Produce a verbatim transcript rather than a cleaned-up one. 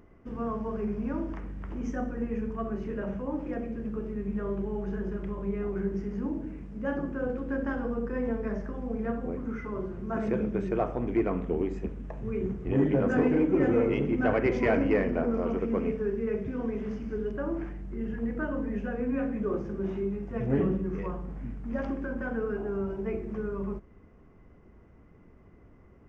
Souvent en vos réunions, il s'appelait, je crois, Monsieur Lafont, qui habite du côté de Villandreau ou Saint-Symphorien ou je ne sais où. Il a tout un, tout un tas de recueils en gascon où il a beaucoup oui. de choses. Monsieur Lafont de Villandreau, oui, c'est. Oui. Il, oui, il, il, il, il travaillait chez Alien, là, je le connais. Des lectures, mais j'ai si peu de temps, et je n'ai pas revu. Je l'avais vu à Cudos, monsieur, il était à Cudos oui. une fois. Il a tout un tas de, de, de, de recueils.